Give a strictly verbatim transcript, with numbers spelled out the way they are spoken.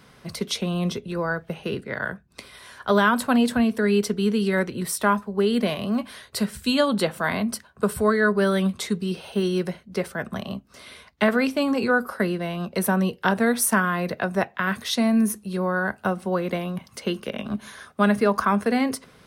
to change your behavior. Allow twenty twenty-three to be the year that you stop waiting to feel different before you're willing to behave differently. Everything that you're craving is on the other side of the actions you're avoiding taking. Want to feel confident?